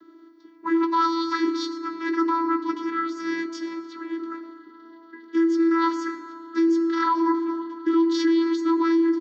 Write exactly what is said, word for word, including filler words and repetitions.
We will now unleash the Megamon Replicator Z T three Pro. It's massive, it's powerful, it'll change the way you